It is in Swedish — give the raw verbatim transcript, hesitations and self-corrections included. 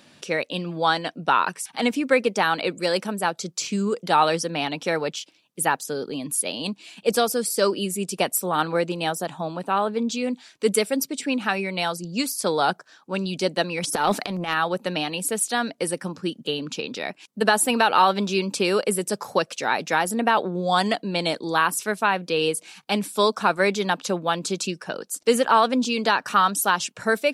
in one box. And if you break it down, it really comes out to two dollars a manicure, which is absolutely insane. It's also so easy to get salon-worthy nails at home with Olive and June. The difference between how your nails used to look when you did them yourself and now with the Mani system is a complete game changer. The best thing about Olive and June too is it's a quick dry. Dries in about one minute, lasts for five days, and full coverage in up to one to two coats. Visit oliveandjune.com slash perfect